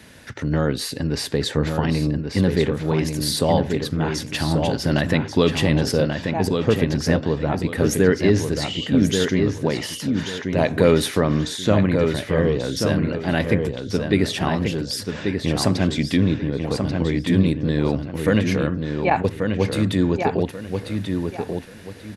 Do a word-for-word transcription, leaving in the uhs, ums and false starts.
entrepreneurs in this space who are finding in innovative ways to solve these massive challenges. And I think GlobeChain is a, is a perfect example of that, because there is this huge stream of waste that goes from so many different areas. And, and I think the, the biggest challenge is, you know, sometimes you do need new equipment, or you do need new furniture. What, what do you do with the old, what do you do with the old, what do you